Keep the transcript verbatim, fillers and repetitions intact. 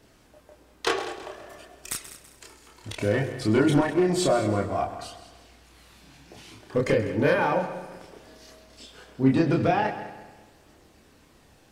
Okay, so there's my inside of my box. Okay, now we did the back.